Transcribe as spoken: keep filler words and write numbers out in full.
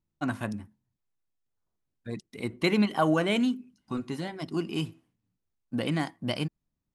انا فنان. الترم الاولاني كنت زي ما تقول ايه، بقينا بقينا